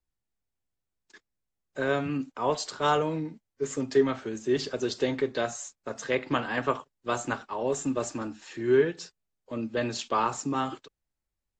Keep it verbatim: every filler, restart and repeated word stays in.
Ähm, Ausstrahlung ist so ein Thema für sich. Also ich denke, dass da trägt man einfach was nach außen, was man fühlt. Und wenn es Spaß macht